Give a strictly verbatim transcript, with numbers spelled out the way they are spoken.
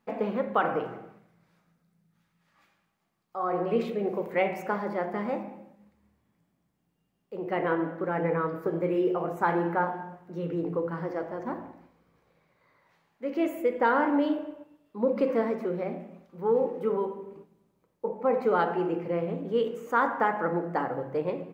कहते हैं पर्दे, और इंग्लिश में इनको फ्रेट्स कहा जाता है। इनका नाम, पुराना नाम सुंदरी और सारिका, ये भी इनको कहा जाता था। देखिए, सितार में मुख्यतः जो है वो जो ऊपर जो आप ये दिख रहे हैं, ये सात तार प्रमुख तार होते हैं।